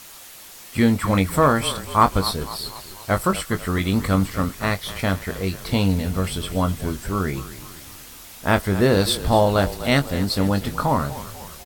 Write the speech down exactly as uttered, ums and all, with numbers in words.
June twenty-first, opposites. Our first scripture reading comes from Acts chapter eighteen and verses one through three. After this, Paul left Athens and went to Corinth.